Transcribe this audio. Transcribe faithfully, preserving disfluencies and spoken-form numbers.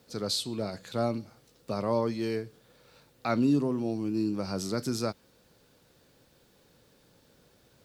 رسول اکرم برای امیرالمومنین و حضرت زهرا